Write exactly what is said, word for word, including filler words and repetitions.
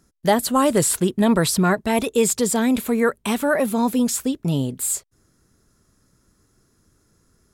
That's why the Sleep Number Smart Bed is designed for your ever-evolving sleep needs.